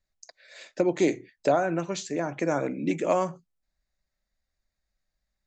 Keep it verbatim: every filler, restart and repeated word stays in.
طب اوكي، تعال نخش سريعا كده على الليج اه